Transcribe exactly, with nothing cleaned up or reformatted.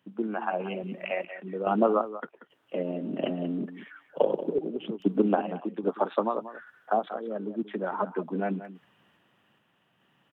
gudbin lahaayeen xildhibaanada oo ugu soo gudbin lahaayeen guddiga farsamada taas ayaa lagu jiraa hadda gulaan